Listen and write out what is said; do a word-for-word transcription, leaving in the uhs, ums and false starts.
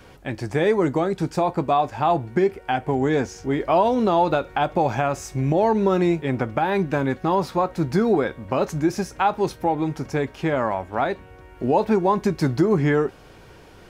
And today we're going to talk about how big Apple is. We all know that Apple has more money in the bank than it knows what to do with, but this is Apple's problem to take care of, right? What we wanted to do here